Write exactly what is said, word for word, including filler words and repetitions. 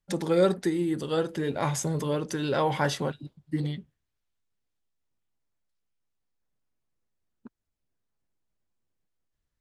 انت اتغيرت ايه؟ اتغيرت للأحسن، اتغيرت للأوحش ولا الدنيا؟